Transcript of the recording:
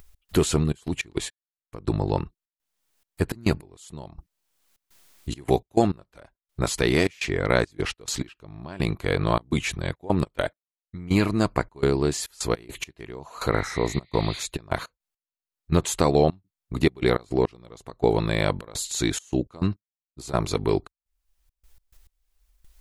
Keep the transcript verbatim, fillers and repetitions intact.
«Что со мной случилось?» — подумал он. Это не было сном. Его комната, настоящая, разве что слишком маленькая, но обычная комната, мирно покоилась в своих четырех хорошо знакомых стенах. Над столом, где были разложены распакованные образцы сукон, зам забыл